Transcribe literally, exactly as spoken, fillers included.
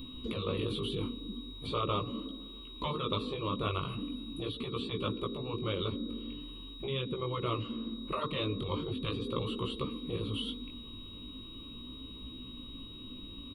kellä Jeesus, ja saadaan kohdata sinua tänään. Jeesus, kiitos siitä, että puhut meille niin, että me voidaan rakentua yhteisestä uskosta, Jeesus.